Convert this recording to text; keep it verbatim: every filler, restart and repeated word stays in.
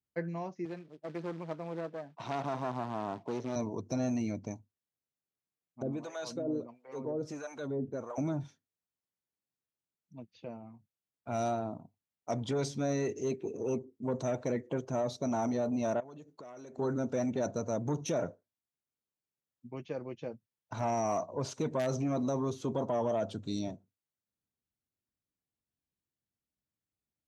But now season episode में खत्म हो जाता है। हाँ हाँ हाँ हाँ हाँ कोई इसमें उतने नहीं होते। तभी हाँ, तो मैं उसका एक और सीजन का वेट कर रहा हूँ मैं। अच्छा हाँ अब जो इसमें एक एक वो था करेक्टर था, उसका नाम याद नहीं आ रहा, वो जो काले कोट में पहन के आता था, बुचर। बुचर बुचर हाँ उसके पास भी मतलब सुपर पावर आ चुकी है।